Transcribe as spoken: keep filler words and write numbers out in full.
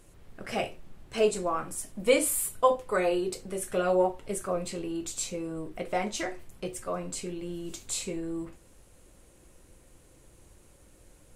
Okay, Page of Wands. This upgrade, this glow up is going to lead to adventure. It's going to lead to